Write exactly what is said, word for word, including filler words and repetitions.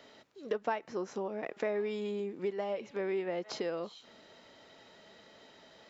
The vibes also right very relax very very chill